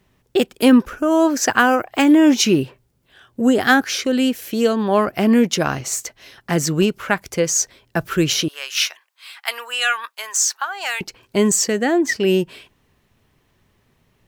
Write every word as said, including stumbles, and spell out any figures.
It improves our energy. We actually feel more energized as we practice appreciation. And we are inspired, incidentally,